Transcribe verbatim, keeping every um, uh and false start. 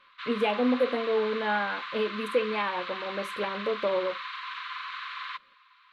Y ya como que tengo una eh, diseñada, como mezclando todo.